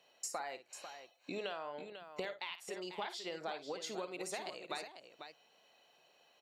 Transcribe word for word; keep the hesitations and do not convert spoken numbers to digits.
like, you know, they're asking me questions like, what you want me to say? Like,